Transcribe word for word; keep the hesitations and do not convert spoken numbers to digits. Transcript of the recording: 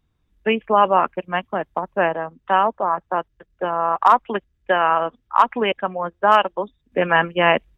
vislabāk ir meklēt patvērumu telpās, tātad uh, atlikt uh, atliekamos darbus, piemēram, ja ir